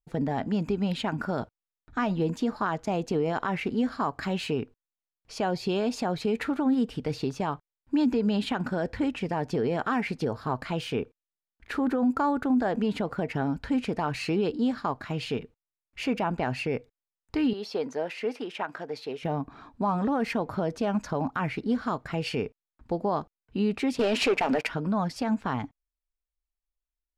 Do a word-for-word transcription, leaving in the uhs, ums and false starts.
分的面对面上课，按原计划在九月二十一号开始。小学、小学初中一体的学校面对面上课推迟到九月二十九号开始，初中、高中的面授课程推迟到十月一号开始。市长表示，对于选择实体上课的学生，网络授课将从二十一号开始。不过，与之前市长的承诺相反，